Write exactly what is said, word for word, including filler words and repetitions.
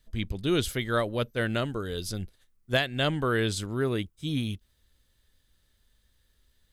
people do is figure out what their number is, and that number is really key.